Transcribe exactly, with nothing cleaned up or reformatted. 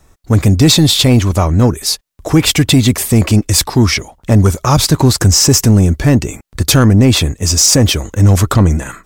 When conditions change without notice, quick strategic thinking is crucial, and with obstacles consistently impending, determination is essential in overcoming them.